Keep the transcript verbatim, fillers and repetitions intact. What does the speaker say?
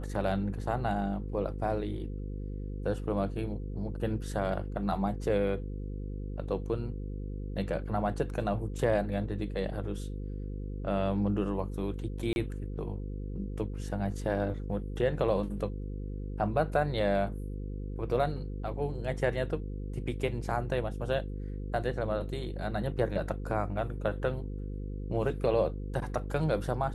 perjalanan ke sana bolak-balik, terus belum lagi mungkin bisa kena macet ataupun enggak kena macet kena hujan kan, jadi kayak harus uh, mundur waktu dikit gitu untuk bisa ngajar. Kemudian kalau untuk hambatan ya kebetulan aku ngajarnya tuh dibikin santai mas, maksudnya santai dalam arti anaknya biar nggak tegang kan. Kadang murid kalau udah tegang nggak bisa masuk